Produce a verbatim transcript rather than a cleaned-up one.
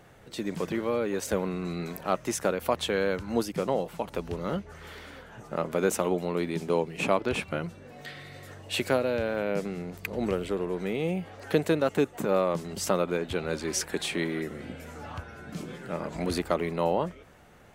ci dimpotrivă, este un artist care face muzică nouă foarte bună. Vedeți albumul lui din două mii șaptesprezece și care umblă în jurul lumii, cântând atât uh, standarde de Genesis cât și uh, muzica lui nouă.